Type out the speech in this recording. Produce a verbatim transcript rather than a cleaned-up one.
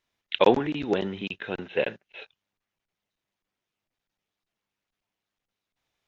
Only when he consents.